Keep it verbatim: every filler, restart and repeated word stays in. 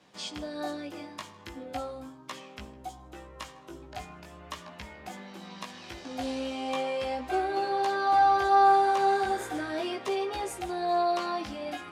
Ночная ночь, небо знает и не знает.